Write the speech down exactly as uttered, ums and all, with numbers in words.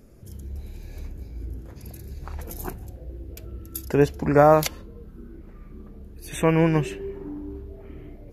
tres pulgadas. Estos son unos.